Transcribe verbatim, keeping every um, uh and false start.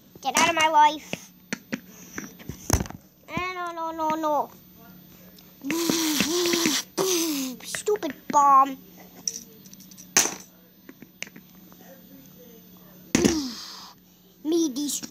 Get out of my life. No, no, no, no. Stupid bomb. Me destroy.